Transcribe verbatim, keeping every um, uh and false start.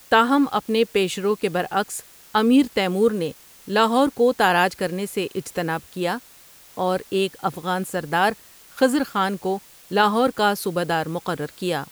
تاہم اپنے پیشرو کے برعکس امیر تیمور نے لاہور کو تاراج کرنے سے اجتناب کیا اور ایک افغان سردار خضر خان کو لاہور کا صوبہ دار مقرر کیا ۔